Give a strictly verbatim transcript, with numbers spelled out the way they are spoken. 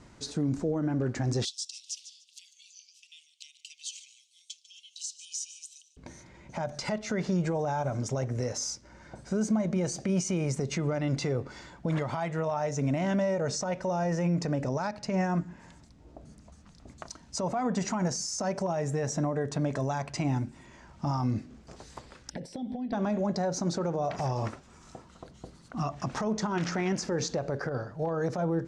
Through four-membered transition states have tetrahedral atoms like this. So this might be a species that you run into when you're hydrolyzing an amide or cyclizing to make a lactam. So if I were to try to cyclize this in order to make a lactam, um, at some point I might want to have some sort of a, a, a proton transfer step occur. Or if I were